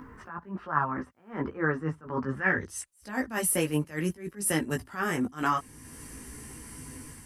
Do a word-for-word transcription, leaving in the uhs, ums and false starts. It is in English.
topping flowers, and irresistible desserts. Start by saving thirty-three percent with Prime on all